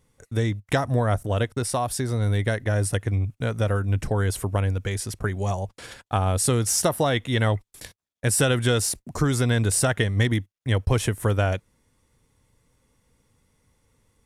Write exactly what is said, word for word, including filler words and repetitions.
they got more athletic this offseason, and they got guys that can uh, that are notorious for running the bases pretty well. Uh, so it's stuff like, you know, instead of just cruising into second, maybe, you know, push it for that